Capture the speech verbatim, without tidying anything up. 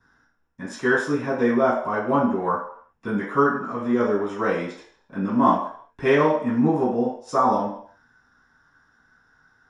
And scarcely had they left by one door than the curtain of the other was raised, and the monk, pale, immovable, solemn,